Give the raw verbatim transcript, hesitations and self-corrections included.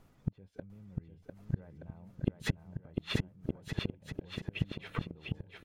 Just a memory right now. It's signified by change from the